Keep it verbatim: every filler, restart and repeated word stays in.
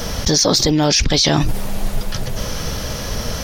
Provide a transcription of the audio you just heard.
Das ist aus dem Lautsprecher.